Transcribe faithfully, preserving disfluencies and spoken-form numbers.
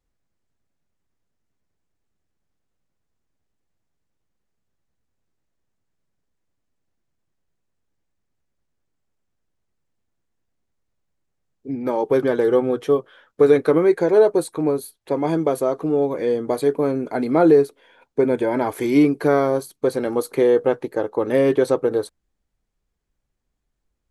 No, pues me alegro mucho. Pues en cambio mi carrera, pues como está más envasada como en base con animales, pues nos llevan a fincas, pues tenemos que practicar con ellos, aprender